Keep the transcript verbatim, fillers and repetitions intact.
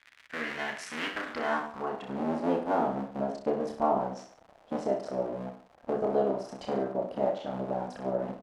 Relax, Now, what dreams may come must give us pause, he said slowly, with a little satirical catch on the last word.